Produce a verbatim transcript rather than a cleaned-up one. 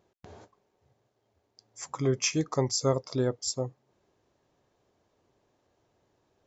включи концерт лепса